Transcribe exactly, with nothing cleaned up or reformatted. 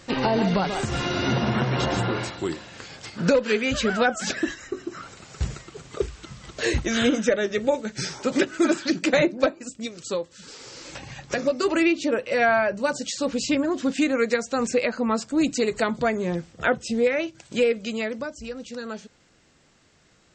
Альбац. Ой. Добрый вечер, двадцать... Извините, ради бога, тут развлекает Борис Немцов. Так вот, добрый вечер, двадцать часов и семь минут, в эфире радиостанции «Эхо Москвы» и телекомпания ар ти ви ай. Я Евгения Альбац, и я начинаю нашу...